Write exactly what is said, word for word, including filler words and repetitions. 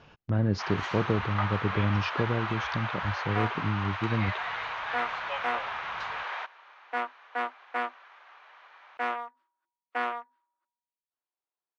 من استعفا دادم و به دانشگاه برگشتم تا اثرات این موضوع رو مطالعه